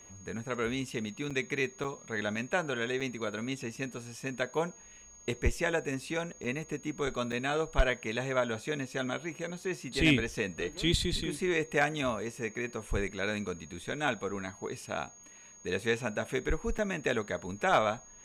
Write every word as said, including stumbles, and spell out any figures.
de nuestra provincia emitió un decreto reglamentando la ley veinticuatro mil seiscientos sesenta con especial atención en este tipo de condenados para que las evaluaciones sean más rígidas. No sé si tienen sí. presente. Sí, sí, Inclusive sí. este año ese decreto fue declarado inconstitucional por una jueza de la ciudad de Santa Fe, pero justamente a lo que apuntaba